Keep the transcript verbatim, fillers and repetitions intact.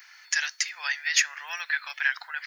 Interattivo ha invece un ruolo che copre alcune